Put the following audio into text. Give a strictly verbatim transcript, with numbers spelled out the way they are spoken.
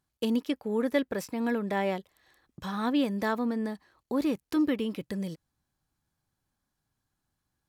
എനിക്ക് കൂടുതൽ പ്രശ്നങ്ങൾ ഉണ്ടായാൽ ഭാവി എന്താവുമെന്ന് ഒരു എത്തും പിടീം കിട്ടുന്നില്ല.